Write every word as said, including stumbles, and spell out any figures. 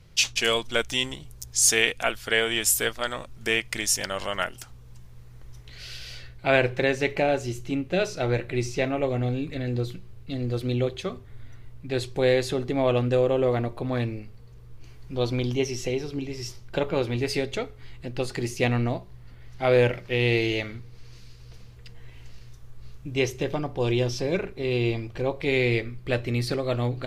Michel Platini. C. Alfredo Di Stéfano. D. Cristiano Ronaldo. A ver, tres décadas distintas. A ver, Cristiano lo ganó en el, dos, en el dos mil ocho. Después su último Balón de Oro lo ganó como en dos mil dieciséis, dos mil diecisiete, creo que dos mil dieciocho. Entonces Cristiano no. A ver, eh, Di Stéfano podría ser. Eh, creo que Platini se lo ganó